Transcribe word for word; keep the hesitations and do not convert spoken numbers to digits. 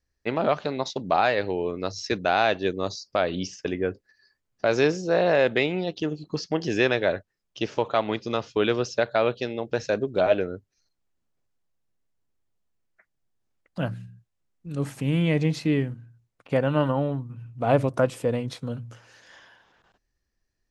bem maior que o nosso bairro, nossa cidade, nosso país, tá ligado? Às vezes é bem aquilo que costumam dizer, né, cara? Que focar muito na folha você acaba que não percebe o galho, né? É, no fim, a gente, querendo ou não, vai voltar diferente, mano.